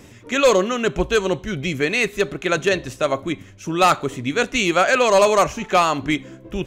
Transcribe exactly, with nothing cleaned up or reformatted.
che loro non ne potevano più di Venezia perché la gente stava qui sull'acqua e si divertiva, e loro a lavorare sui campi tutto